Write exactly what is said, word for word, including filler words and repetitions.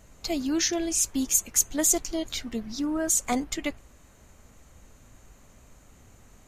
The narrator usually speaks explicitly to the viewers and to the